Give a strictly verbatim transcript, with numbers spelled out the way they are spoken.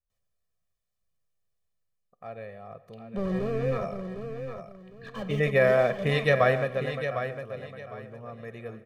अरे यार तुम ठीक है ठीक है भाई मैं ठीक है भाई मैं गले में भाई दूंगा मेरी गलती।